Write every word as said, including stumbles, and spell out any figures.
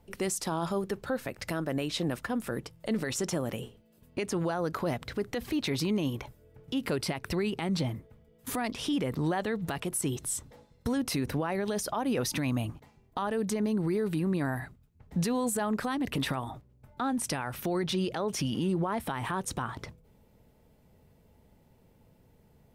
Make this Tahoe the perfect combination of comfort and versatility. It's well equipped with the features you need. Ecotec three engine, front heated leather bucket seats, Bluetooth wireless audio streaming, auto dimming rear view mirror, dual zone climate control, OnStar four G L T E Wi-Fi hotspot,